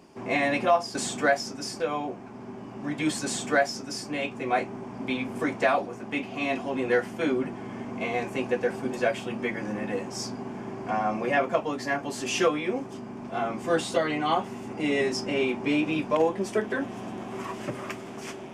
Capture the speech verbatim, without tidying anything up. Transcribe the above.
And it can also stress of the snow, reduce the stress of the snake. They might be freaked out with a big hand holding their food and think that their food is actually bigger than it is. Um, we have a couple examples to show you. Um, first, starting off is a baby boa constrictor.